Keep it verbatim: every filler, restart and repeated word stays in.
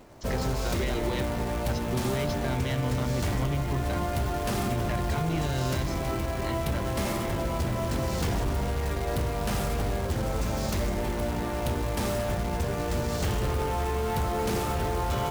que sense bé el web es produeix també en un àmbit molt important, l'intercanvi de dades entre